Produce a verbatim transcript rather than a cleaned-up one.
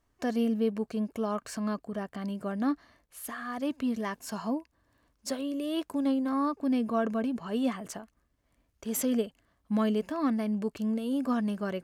त railway booking क्लर्कसँग कुराकानी गर्न साह्रै पिर लाग्छ हौ। जहिल्यै कुनै न कुनै गडबडी भइहाल्छ। त्यसैले मैले त अनलाइन बुकिङ नै गर्ने गरेको।